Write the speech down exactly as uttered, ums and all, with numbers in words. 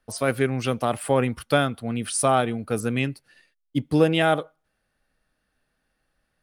se vai ver um jantar fora importante, um aniversário, um casamento, e planear